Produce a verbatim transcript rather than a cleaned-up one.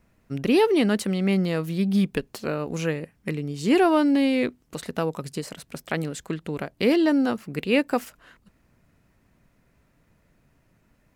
древний, но, тем не менее, в Египет уже эллинизированный, после того, как здесь распространилась культура эллинов, греков.